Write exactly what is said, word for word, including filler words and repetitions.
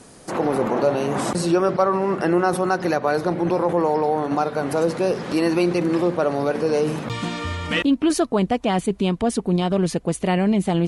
¿Cómo se portan ellos? Si yo me paro en, un, en una zona que le aparezcan puntos rojos, luego, luego me marcan. ¿Sabes qué? Tienes veinte minutos para moverte de ahí. Incluso cuenta que hace tiempo a su cuñado lo secuestraron en San Luis